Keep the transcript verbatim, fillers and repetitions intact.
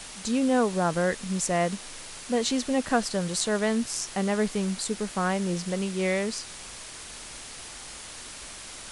"Do you know, Robert," he said, "that she's been accustomed to servants and everything superfine these many years?"